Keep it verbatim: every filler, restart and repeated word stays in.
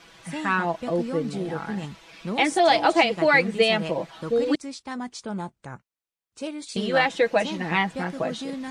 how open they are. And so like, okay, for example, when you asked your question, I asked my question.